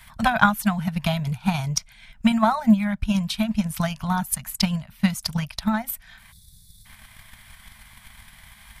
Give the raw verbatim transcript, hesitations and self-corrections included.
although Arsenal have a game in hand. Meanwhile, in European Champions League last sixteen first leg ties,